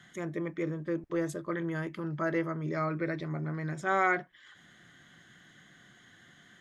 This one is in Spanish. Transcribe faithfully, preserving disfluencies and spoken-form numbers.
Si antes me pierdo, entonces voy a estar con el miedo de que un padre de familia va a volver a llamarme a amenazar.